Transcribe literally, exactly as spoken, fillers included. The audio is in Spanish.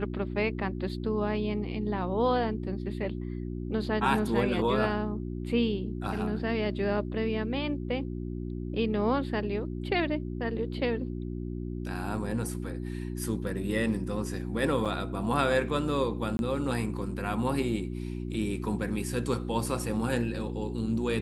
profe de canto estuvo ahí en, en la boda, entonces él nos, ah, nos había ayudado, sí, Ajá. él nos había ayudado previamente y no, salió chévere, salió chévere. Ah, bueno, súper, súper bien. Entonces, bueno, va- vamos a ver cuando, cuando nos encontramos y, y con permiso de tu esposo hacemos el, o- o un dueto